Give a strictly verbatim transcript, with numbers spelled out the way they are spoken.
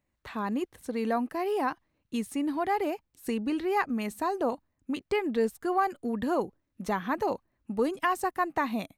ᱛᱷᱟᱹᱱᱤᱛ ᱥᱨᱤᱞᱚᱝᱠᱟ ᱨᱮᱭᱟᱜ ᱤᱥᱤᱱ ᱦᱚᱨᱟ ᱨᱮ ᱥᱤᱵᱤᱞ ᱨᱮᱭᱟᱜ ᱢᱮᱥᱟᱞ ᱫᱚ ᱢᱤᱫᱴᱟᱝ ᱨᱟᱹᱥᱠᱟᱹᱣᱟᱱ ᱩᱰᱷᱟᱹᱣ ᱡᱟᱦᱟᱸ ᱫᱚ ᱵᱟᱹᱧ ᱟᱸᱥ ᱟᱠᱟᱱ ᱛᱟᱦᱮᱸ ᱾